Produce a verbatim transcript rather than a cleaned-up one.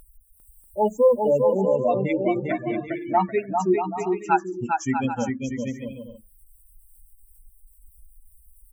Also, also, also, nothing to touch, touch, touch,